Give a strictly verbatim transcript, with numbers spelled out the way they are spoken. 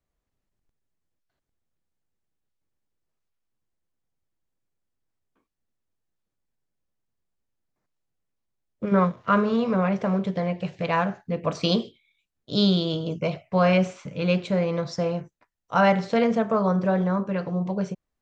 No, a mí me molesta mucho tener que esperar de por sí y después el hecho de, no sé, a ver, suelen ser por control, ¿no? Pero como un poco ese